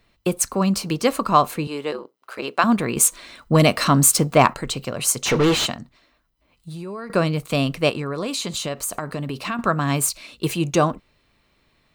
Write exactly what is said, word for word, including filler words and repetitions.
it's going to be difficult for you to create boundaries when it comes to that particular situation. You're going to think that your relationships are going to be compromised if you don't